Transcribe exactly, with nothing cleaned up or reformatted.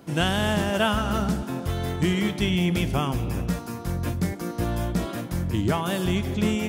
Nära ut i min famn. Jag är lycklig